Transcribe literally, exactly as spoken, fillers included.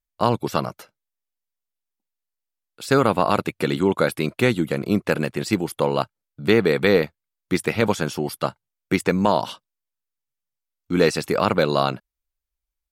Alkusanat. Seuraava artikkeli julkaistiin Keijujen internetin sivustolla double-u double-u double-u piste hevosensuusta piste m a h. Yleisesti arvellaan,